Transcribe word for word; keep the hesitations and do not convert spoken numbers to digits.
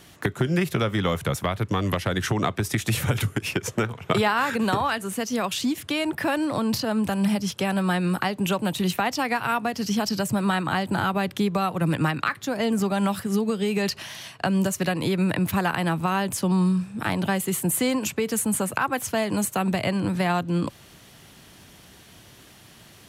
gekündigt oder wie läuft das? Wartet man wahrscheinlich schon ab, bis die Stichwahl durch ist, ne? Oder? Ja, genau. Also es hätte ja auch schief gehen können und ähm, dann hätte ich gerne in meinem alten Job natürlich weitergearbeitet. Ich hatte das mit meinem alten Arbeitgeber oder mit meinem aktuellen sogar noch so geregelt, ähm, dass wir dann eben im Falle einer Wahl zum einunddreißigsten zehnten spätestens das Arbeitsverhältnis dann beenden werden.